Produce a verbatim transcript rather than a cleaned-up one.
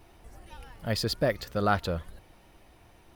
I suspect the latter.